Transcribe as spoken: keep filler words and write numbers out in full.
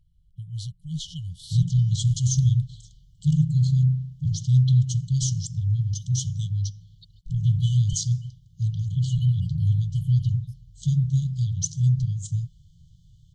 It was a cuestión of ciclo dieciocho Swing que recoge los ciento ocho casos de nuevos positivos por V I H en la región en dos mil veinticuatro frente a los ciento once